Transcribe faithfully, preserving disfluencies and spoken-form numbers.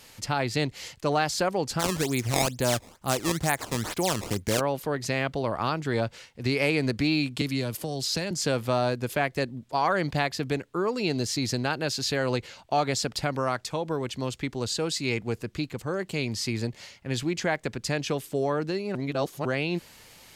ties in the last several times that we've had uh, uh, impact from storms. Okay, Beryl, for example, or Andrea, the A and the B give you a full sense of uh, the fact that our impacts have been early in the season, not necessarily August, September, October, which most people associate with the peak of hurricane season. And as we track the potential for the you know, rain,